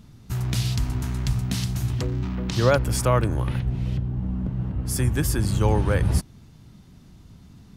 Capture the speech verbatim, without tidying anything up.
You're at the starting line. See, this is your race.